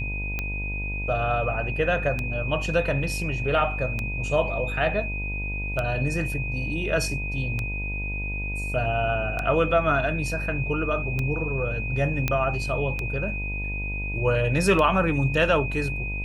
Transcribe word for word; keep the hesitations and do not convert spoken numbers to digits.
فبعد كده كان الماتش ده كان ميسي مش بيلعب، كان مصاب او حاجه، فنزل في الدقيقه ستين. فاول بقى ما قام يسخن كل بقى الجمهور اتجنن بقى وقعد يصوت وكده، ونزل وعمل ريمونتادا وكسبه.